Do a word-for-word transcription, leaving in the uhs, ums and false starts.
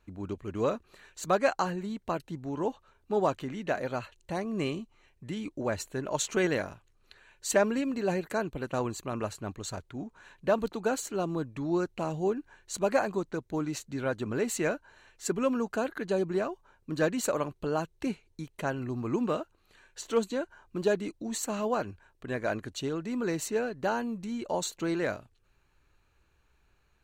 dua ribu dua puluh dua sebagai ahli Parti Buruh mewakili daerah Tangney di Western Australia. Sam Lim dilahirkan pada tahun sembilan belas enam puluh satu dan bertugas selama dua tahun sebagai anggota polis di Raja Malaysia sebelum menukar kerjaya beliau menjadi seorang pelatih ikan lumba-lumba, seterusnya menjadi usahawan perniagaan kecil di Malaysia dan di Australia.